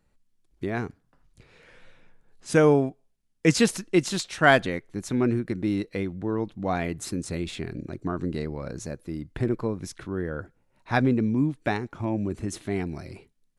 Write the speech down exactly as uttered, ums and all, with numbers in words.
Yeah. So it's just it's just tragic that someone who could be a worldwide sensation like Marvin Gaye was at the pinnacle of his career, having to move back home with his family